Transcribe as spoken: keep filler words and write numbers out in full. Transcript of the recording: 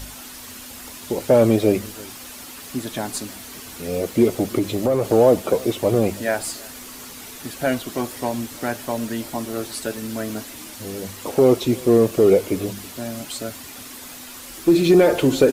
What family is he? He's a Jansen. Yeah, beautiful pigeon. Wonderful eyed cock, this one, isn't he? Yes. His parents were both from bred from the Ponderosa stud in Weymouth. Yeah. Quality through and through, that pigeon. Very much so. This is your natural set.